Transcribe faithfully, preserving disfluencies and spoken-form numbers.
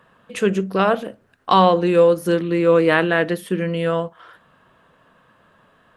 Çocuklar ağlıyor, zırlıyor, yerlerde sürünüyor.